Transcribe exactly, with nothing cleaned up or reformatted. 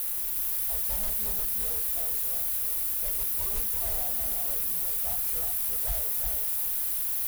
Automotive fuel cells can be built around a lighting structure direction.